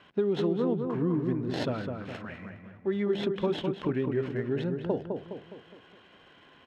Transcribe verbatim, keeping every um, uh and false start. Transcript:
There was a little groove in the side of the frame where you were supposed to put in your fingers and pull.